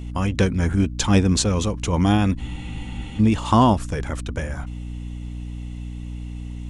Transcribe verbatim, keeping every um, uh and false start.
I don't know who'd tie themselves up to a man, only half they'd have to bear.